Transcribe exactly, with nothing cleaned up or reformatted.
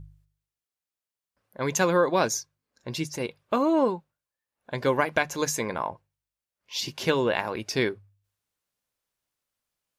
And we tell her it was. And she'd say, oh, and go right back to listening and all. She killed Allie, too.